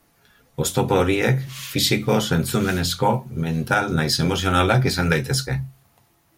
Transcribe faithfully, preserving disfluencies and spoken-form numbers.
Oztopo horiek fisiko, zentzumenezko, mental nahiz emozionalak izan daitezke.